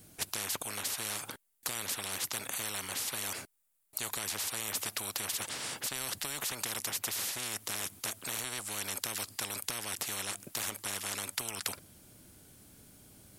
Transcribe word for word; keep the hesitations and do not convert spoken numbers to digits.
yhteiskunnassa ja kansalaisten elämässä ja jokaisessa instituutiossa. Se johtuu yksinkertaisesti siitä, että ne hyvinvoinnin tavoittelun tavat, joilla tähän päivään on tultu,